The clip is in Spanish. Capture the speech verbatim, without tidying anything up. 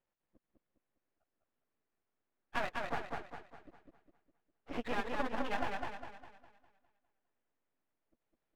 A ver, a ver, a ver. Sí, claro, claro, claro, claro.